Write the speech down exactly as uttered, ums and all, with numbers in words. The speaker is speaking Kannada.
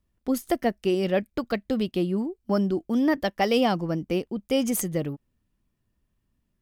ಪುಸ್ತಕಕ್ಕೆ ರಟ್ಟು ಕಟ್ಟುವಿಕೆಯು ಒಂದು ಉನ್ನತ ಕಲೆಯಾಗುವಂತೆ ಉತ್ತೇಜಿಸಿದರು.